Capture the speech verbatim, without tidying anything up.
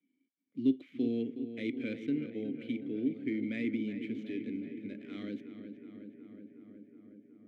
look for a person or people who may be interested and, and are as